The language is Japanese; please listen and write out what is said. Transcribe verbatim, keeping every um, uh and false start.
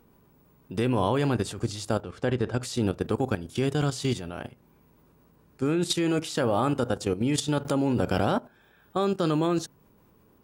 でも青山で食事した後二人でタクシーに乗ってどこかに消えたらしいじゃない。文集の記者はあんたたちを見失ったもんだから、あんたのマンション